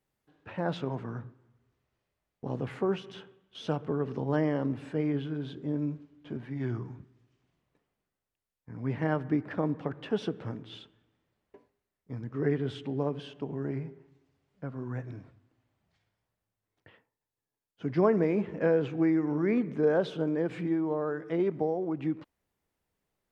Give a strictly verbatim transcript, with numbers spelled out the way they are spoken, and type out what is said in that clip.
Passover, while the first supper of the Lamb phases into view. And we have become participants in the greatest love story ever written. So join me as we read this, and if you are able, would you